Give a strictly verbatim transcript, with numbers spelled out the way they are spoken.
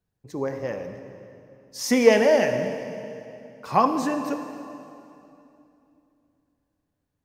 to a head. C N N comes into